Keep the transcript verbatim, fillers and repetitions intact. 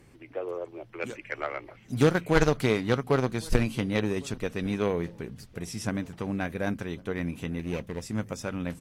invitado a dar una plática, yo, nada más. Yo recuerdo que yo recuerdo que usted era ingeniero y de hecho que ha tenido precisamente toda una gran trayectoria en ingeniería, pero así me pasaron la